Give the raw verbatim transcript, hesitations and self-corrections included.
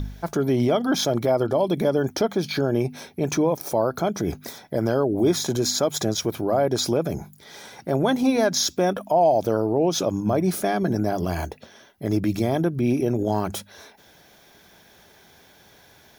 After the younger son gathered all together and took his journey into a far country, and there wasted his substance with riotous living. And when he had spent all, there arose a mighty famine in that land, and he began to be in want.